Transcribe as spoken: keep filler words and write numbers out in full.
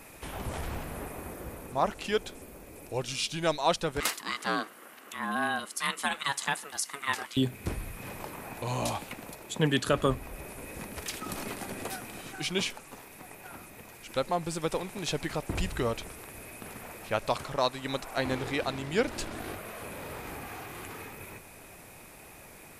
Markiert. Boah, die stehen am Arsch der Welt. Alter, äh, auf jeden Fall wieder treffen, das kann ja nicht. Oh. Ich nehme die Treppe. Ich nicht. Ich bleib mal ein bisschen weiter unten. Ich habe hier gerade einen Piep gehört. Hier hat doch gerade jemand einen reanimiert.